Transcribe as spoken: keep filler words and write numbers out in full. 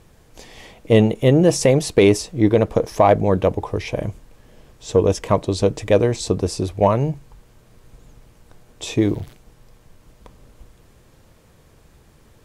And in the same space you're gonna put five more double crochet. So let's count those out together. So this is one, two,